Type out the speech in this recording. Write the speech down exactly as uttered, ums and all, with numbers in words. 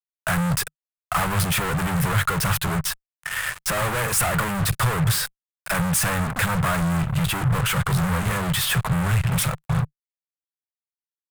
and I wasn't sure what they did with the records afterwards. So I went and started going to pubs and saying, can I buy you your jukebox records? And they were like, yeah, we just took them away. And I was like,